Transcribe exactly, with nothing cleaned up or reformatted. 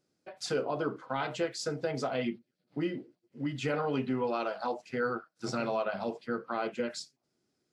To other projects and things, I we we generally do a lot of healthcare, design a lot of healthcare projects.